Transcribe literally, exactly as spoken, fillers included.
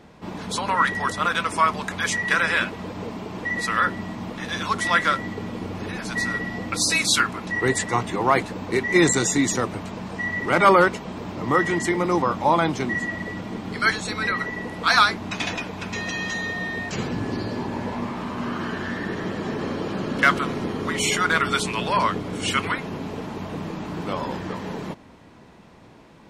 Sonar reports unidentifiable condition. Dead ahead. Sir, it, it looks like a... It is. It's a, a sea serpent. Great Scott, you're right. It is a sea serpent. Red alert. Emergency maneuver. All engines. Emergency maneuver. Aye, aye. Captain, we should enter this in the log, shouldn't we? No, no.